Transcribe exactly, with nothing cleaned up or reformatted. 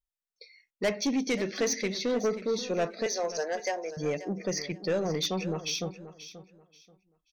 L'activité de prescription repose sur la présence d'un intermédiaire ou prescripteur dans l'échange marchand.